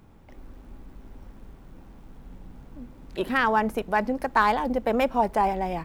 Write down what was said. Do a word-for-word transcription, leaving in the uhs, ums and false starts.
อีกห้าวันสิบวันฉันก็ตายแล้วจะไปไม่พอใจอะไรอ่ะ